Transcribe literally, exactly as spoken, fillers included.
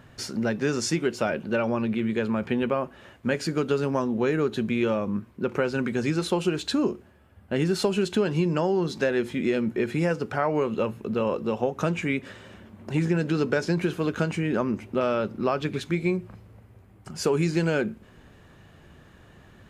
Like, this is a secret side that I want to give you guys my opinion about. Mexico doesn't want Guaido to be um, the president because he's a socialist too. Like, he's a socialist too, and he knows that if you, if he has the power of, of the the whole country, he's gonna do the best interest for the country. Um, uh, logically speaking, so he's gonna